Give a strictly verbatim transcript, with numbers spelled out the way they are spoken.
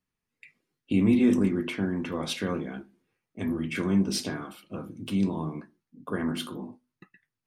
He immediately returned to Australia and rejoined the staff of Geelong Grammar School.